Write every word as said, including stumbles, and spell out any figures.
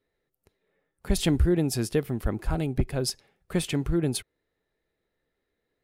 Christian prudence is different from cunning because Christian prudence